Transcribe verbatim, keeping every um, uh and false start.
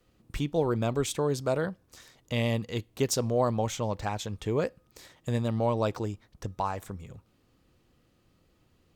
people remember stories better, and it gets a more emotional attachment to it, and then they're more likely to buy from you.